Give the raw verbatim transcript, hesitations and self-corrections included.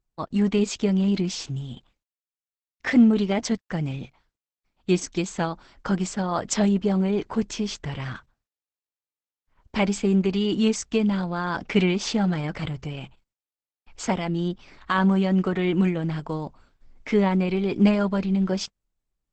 유대지경에 이르시니 큰 무리가 좇거늘 예수께서 거기서 저희 병을 고치시더라. 바리새인들이 예수께 나와 그를 시험하여 가로되 사람이 아무 연고를 물론하고 그 아내를 내어버리는 것이